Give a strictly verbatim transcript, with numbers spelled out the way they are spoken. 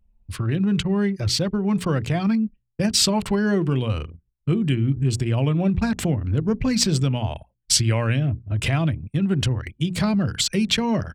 For inventory, a separate one for accounting? That's software overload. Odoo is the all-in-one platform that replaces them all. C R M, accounting, inventory, e-commerce, H R,